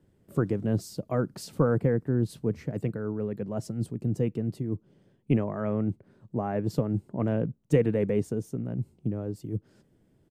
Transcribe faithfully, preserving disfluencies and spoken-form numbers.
forgiveness arcs for our characters, which I think are really good lessons we can take into, you know, our own lives on, on a day-to-day basis. And then, you know, as you